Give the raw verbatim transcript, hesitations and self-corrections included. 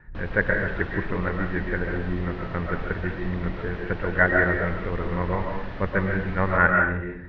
czekać, aż cię puszczą na wizję w telewizji, no to tam za czterdzieści minut się przeczołgali razem z tą rozmową. Potem żona i